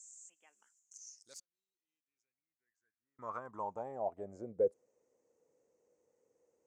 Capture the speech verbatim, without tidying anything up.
également. La famille et des amis de Xavier Morin-Blondin ont organisé une baptême